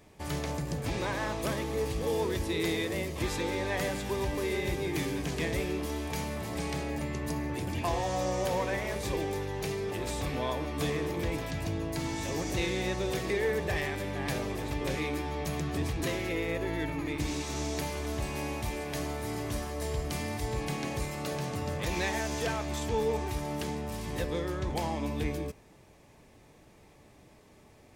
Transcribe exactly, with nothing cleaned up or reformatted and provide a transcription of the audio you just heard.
I think it's warranted, and kissing ass will play you the game. Heart and soul, just someone with me. So whenever you're down and out, just play this letter to me. And that job you swore never wanna leave.